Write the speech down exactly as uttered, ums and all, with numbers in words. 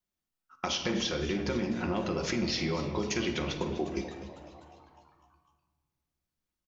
Es pensa directament en alta definició en cotxes i transport públic.